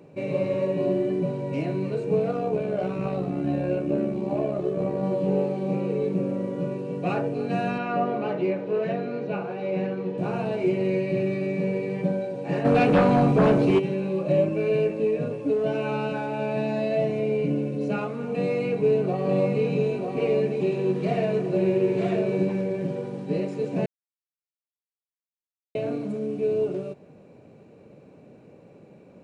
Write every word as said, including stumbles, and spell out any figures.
In this world where I'll never more roam. But now, my dear friends, I am tired, and I don't want you ever to cry. Someday we'll all be here together. This is how I am good.